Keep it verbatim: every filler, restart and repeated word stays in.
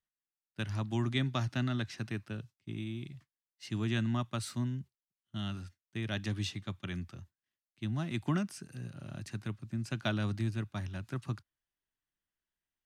तर हा board game पाहताना लक्षात येतं, की शिवजन्मापासून अ, ते राज्याभिषेकापर्यंत किंवा एकूणच अ, छत्रपतींचा कालावधी जर पाहिला तर फक्त